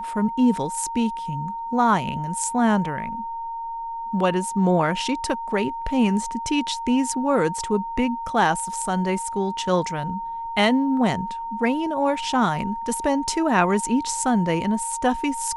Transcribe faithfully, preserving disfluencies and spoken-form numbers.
from evil speaking, lying, and slandering. What is more, she took great pains to teach these words to a big class of Sunday school children, and went, rain or shine, to spend two hours each Sunday in a stuffy